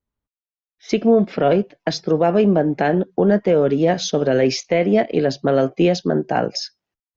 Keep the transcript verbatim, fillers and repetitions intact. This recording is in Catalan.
Sigmund Freud es trobava inventant una teoria sobre la histèria i les malalties mentals.